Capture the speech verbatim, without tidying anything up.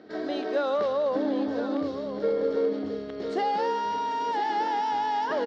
me go. Tell